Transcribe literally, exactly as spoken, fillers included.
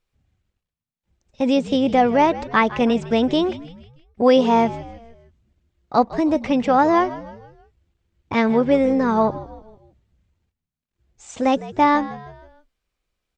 Did you see the red icon is blinking? We have opened the controller and we will now select the